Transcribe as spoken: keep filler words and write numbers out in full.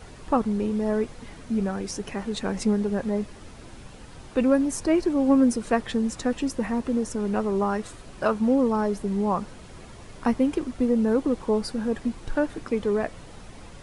Pardon me, Mary, you know I used to catechize you under that name. But when the state of a woman's affections touches the happiness of another life, of more lives than one, I think it would be the nobler course for her to be perfectly direct,